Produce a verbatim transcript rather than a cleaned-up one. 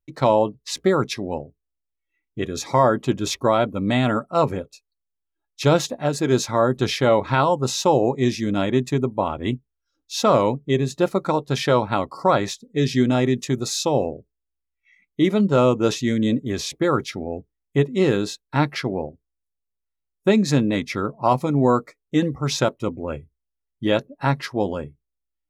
be called spiritual. It is hard to describe the manner of it. Just as it is hard to show how the soul is united to the body, so it is difficult to show how Christ is united to the soul. Even though this union is spiritual, it is actual. Things in nature often work imperceptibly, yet actually.